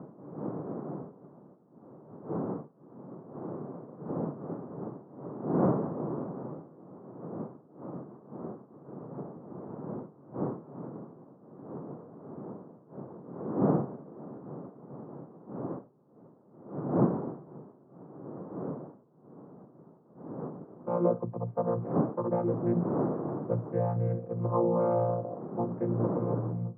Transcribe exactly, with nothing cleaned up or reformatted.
لا كنت بتفرج بتفرج على الاتنين، بس يعني اللي هو ممكن مثلا